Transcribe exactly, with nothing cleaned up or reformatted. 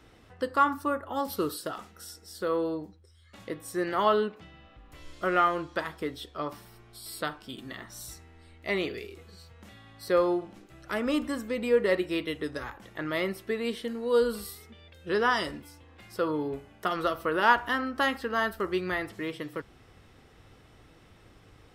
The comfort also sucks, so it's an all-around package of suckiness. Anyways, so I made this video dedicated to that, and my inspiration was Reliance. So thumbs up for that, and thanks Reliance for being my inspiration for